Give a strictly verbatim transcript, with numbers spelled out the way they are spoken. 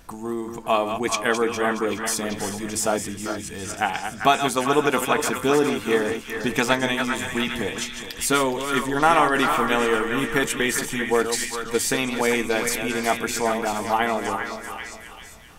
groove of whichever drum break sample you decide to use is at. But there's a little bit of flexibility here because I'm going to use repitch. So if you're not already familiar, repitch basically works the same way that speeding up or slowing down a vinyl works.